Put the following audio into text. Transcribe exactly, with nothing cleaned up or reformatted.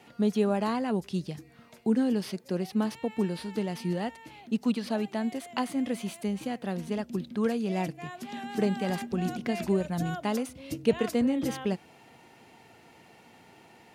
me llevará a La Boquilla, uno de los sectores más populosos de la ciudad y cuyos habitantes hacen resistencia a través de la cultura y el arte frente a las políticas gubernamentales que pretenden desplazar